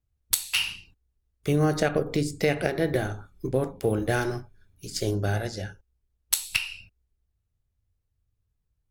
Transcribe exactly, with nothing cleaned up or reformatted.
Piny ocako tic tek adada bot pol dano i ceng baraca.